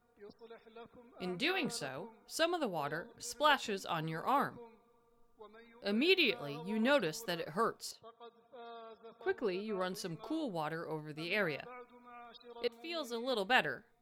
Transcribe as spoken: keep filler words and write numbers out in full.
In doing so, some of the water splashes on your arm. Immediately, you notice that it hurts. Quickly, you run some cool water over the area. It feels a little better,